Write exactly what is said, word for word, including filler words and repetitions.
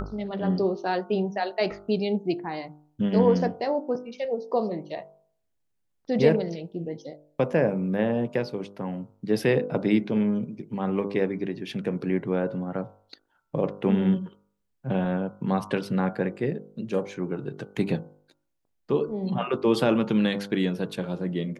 उसने मतलब दो साल तीन साल का एक्सपीरियंस दिखाया है, तो हो सकता है वो पोजीशन उसको मिल जाए, तुझे यार मिलने की बजाय। पता है मैं क्या सोचता हूँ, जैसे अभी तुम मान लो कि अभी ग्रेजुएशन कंप्लीट हुआ है तुम्हारा और तुम हम्म मास्टर्स ना करके जॉब शुरू कर देते, ठीक है। तो मान हम्म लो दो साल में तुमने एक्सपीरियंस अच्छा खासा गेन